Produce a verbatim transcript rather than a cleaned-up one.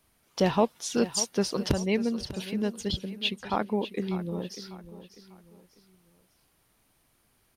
Der Hauptsitz des Unternehmens befindet sich in Chicago, Illinois.